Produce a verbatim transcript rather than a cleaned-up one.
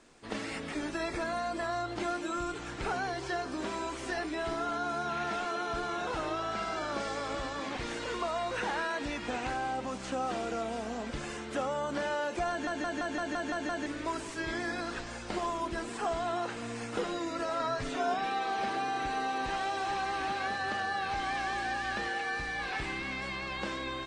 그대가 남겨둔 발자국 세면 멍하니 바보처럼 떠나가는 모습 보면서 울어줘.